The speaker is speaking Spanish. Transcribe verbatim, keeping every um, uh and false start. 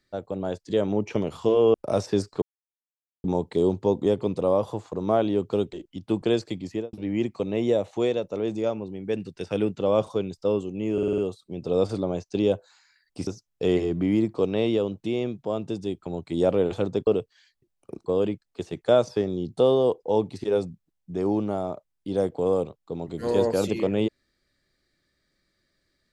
ah, con maestría mucho mejor, haces co- como que un poco ya con trabajo formal, yo creo que, y tú crees que quisieras vivir con ella afuera, tal vez digamos, me invento, te sale un trabajo en Estados Unidos mientras haces la maestría, quizás eh, vivir con ella un tiempo antes de como que ya regresarte a Ecuador Ecuador y que se casen y todo, o quisieras de una ir a Ecuador, como que quisieras No, quedarte sí. con ella.